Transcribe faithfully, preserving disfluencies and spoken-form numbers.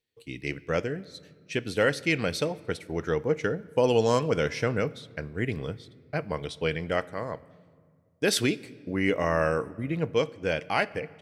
David Brothers, Chip Zdarsky, and myself, Christopher Woodrow Butcher, follow along with our show notes and reading list at mangasplaining dot com. This week, we are reading a book that I picked